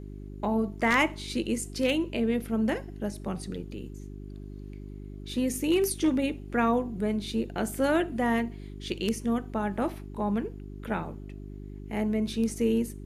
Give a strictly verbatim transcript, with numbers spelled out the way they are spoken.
or that she is staying away from the responsibilities. She seems to be proud when she asserts that she is not part of common crowd, and when she says